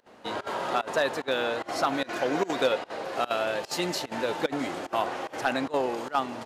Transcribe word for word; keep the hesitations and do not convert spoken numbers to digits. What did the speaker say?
啊，在这个上面投入的呃辛勤的耕耘啊，才能够让